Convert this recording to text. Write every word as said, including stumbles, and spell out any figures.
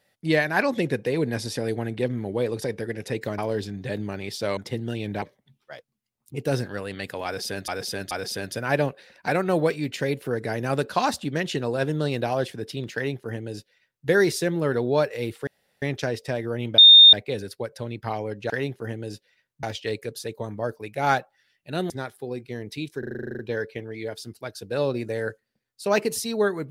Yeah, and I don't think that they would necessarily want to give him away. It looks like they're going to take on dollars in dead money, so ten million dollars. Right. It doesn't really make a lot of sense. A lot of sense. A lot of sense. And I don't, I don't know what you trade for a guy. Now, the cost you mentioned, eleven million dollars for the team trading for him, is very similar to what a franchise tag running back is. It's what Tony Pollard trading for him is. Josh Jacobs, Saquon Barkley got, and unless it's not fully guaranteed for Derrick Henry, you have some flexibility there. So I could see where it would